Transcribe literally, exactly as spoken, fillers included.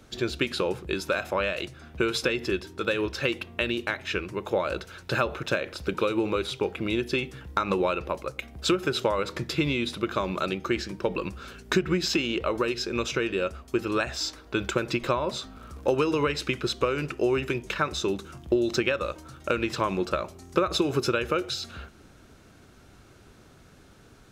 speaks of is the F I A, who have stated that they will take any action required to help protect the global motorsport community and the wider public. So if this virus continues to become an increasing problem, could we see a race in Australia with less than twenty cars? Or will the race be postponed or even cancelled altogether? Only time will tell. But that's all for today, folks.